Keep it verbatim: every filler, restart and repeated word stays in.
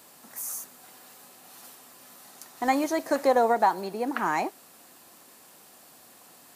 And I usually cook it over about medium high.